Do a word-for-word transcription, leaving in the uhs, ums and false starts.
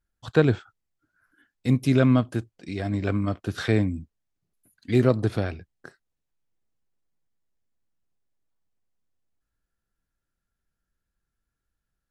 مختلفة. انت لما بتت يعني لما بتتخاني، ايه رد فعلك؟